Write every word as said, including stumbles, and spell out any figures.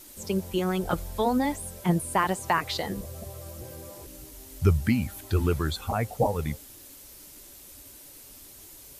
lasting feeling of fullness and satisfaction. The beef delivers high-quality